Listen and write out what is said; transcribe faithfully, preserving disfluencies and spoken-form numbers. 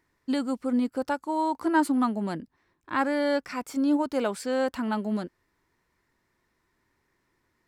लोगोफोरनि खोथाखौ खोनासंनांगौमोन आरो खाथिनि ह'टेलावसो थांनांगौमोन।